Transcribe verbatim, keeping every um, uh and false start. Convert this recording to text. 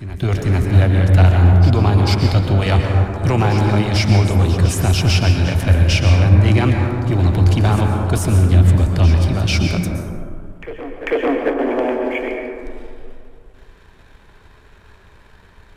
Történeti levéltárának tudományos kutatója, romániai és moldovai köztársasági referense a vendégem. Jó napot kívánok, köszönöm, hogy elfogadta a meghívásunkat. Köszönöm, köszönöm szépen a lehetőséget.